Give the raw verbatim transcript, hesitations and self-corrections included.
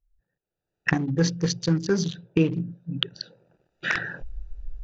and this distance is eighty meters.